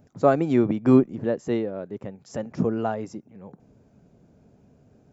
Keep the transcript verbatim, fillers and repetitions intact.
so I mean it will be good if let's say uh they can centralize it you know